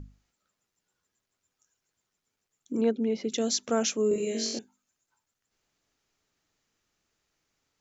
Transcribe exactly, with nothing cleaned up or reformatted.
Нет, мне сейчас спрашиваю, если.